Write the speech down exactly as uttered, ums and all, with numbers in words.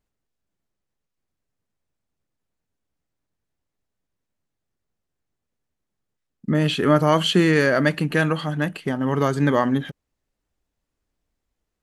ماشي، ما تعرفش اماكن كده نروحها هناك يعني، برضه عايزين نبقى عاملين